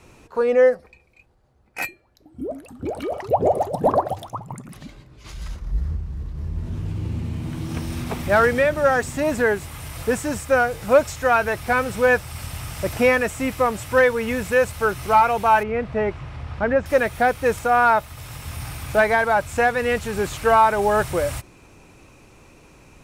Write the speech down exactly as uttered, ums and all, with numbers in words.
cleaner. Now remember our scissors, this is the hook straw that comes with a can of Seafoam spray. We use this for throttle body intake. I'm just going to cut this off, so I got about seven inches of straw to work with.